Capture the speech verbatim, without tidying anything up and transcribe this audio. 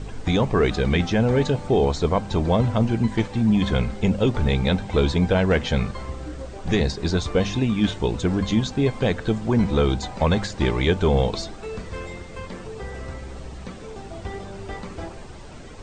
The operator may generate a force of up to one hundred fifty newton in opening and closing direction. This is especially useful to reduce the effect of wind loads on exterior doors.